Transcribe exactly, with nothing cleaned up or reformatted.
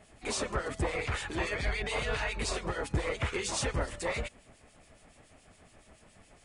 It's your birthday. Live every day like it's your birthday. It's your birthday.